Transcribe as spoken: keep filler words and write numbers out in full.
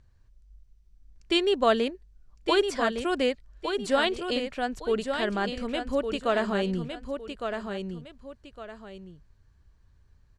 তিনি বলেন, ওই ছাত্রদের ওই জয়েন্ট এন্ট্রান্স পরীক্ষার মাধ্যমে ভর্তি করা হয়নি।